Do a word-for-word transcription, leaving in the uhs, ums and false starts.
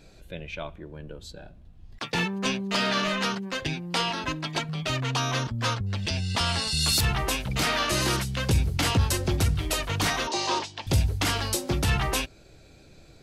finish off your window set.